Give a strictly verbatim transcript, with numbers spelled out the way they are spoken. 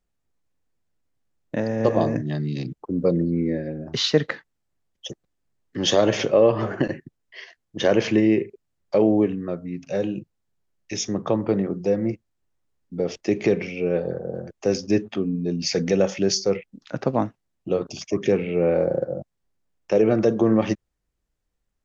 طبعا آه يعني كومباني. الشركة. مش عارف اه مش عارف ليه اول ما بيتقال اسم كومباني قدامي بفتكر آه، تسديدته اللي سجلها في ليستر. آه طبعا. لو تفتكر آه، تقريبا ده الجون الوحيد